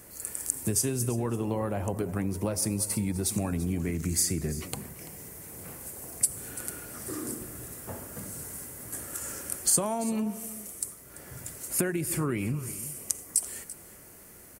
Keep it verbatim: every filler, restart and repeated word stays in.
This is the word of the Lord. I hope it brings blessings to you this morning. You may be seated. Psalm thirty-three